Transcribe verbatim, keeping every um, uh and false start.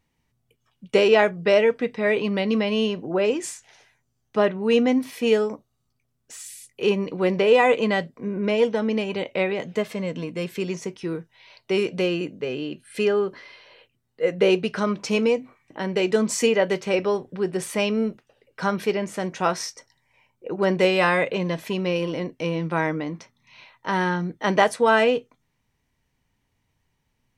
They are better prepared in many, many ways, but women feel in when they are in a male-dominated area, definitely they feel insecure. They they they feel they become timid, and they don't sit at the table with the same confidence and trust when they are in a female in, environment, um, and that's why